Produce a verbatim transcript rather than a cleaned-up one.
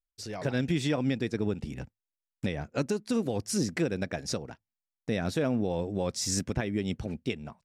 是要可能必须要面对这个问题了。对呀、啊，呃，这这是我自己个人的感受啦。对呀、啊，虽然我我其实不太愿意碰电脑